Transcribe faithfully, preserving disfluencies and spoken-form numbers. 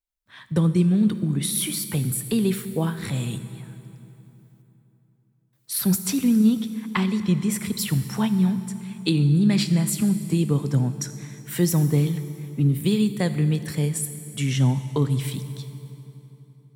dans des mondes où le suspense et l'effroi règnent. Son style unique allie des descriptions poignantes et une imagination débordante, faisant d'elle une véritable maîtresse du genre horrifique.